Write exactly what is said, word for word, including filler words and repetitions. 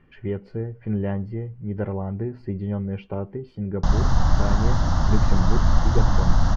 Швеция, Финляндия, Нидерланды, Соединенные Штаты, Сингапур, Дания, Люксембург и Гонконг.